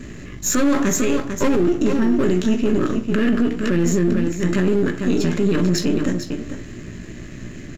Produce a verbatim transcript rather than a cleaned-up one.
So I say, oh, if I were to give you a very good present, I'm telling you, jatuhnya abang spinta.